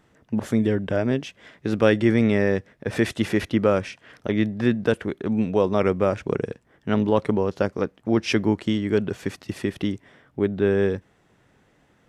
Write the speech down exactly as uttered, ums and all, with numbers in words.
buffing their damage is by giving a a fifty fifty bash. Like you did that with, well, not a bash, but a, an unblockable attack. Like with Shugoki, you got the fifty fifty with the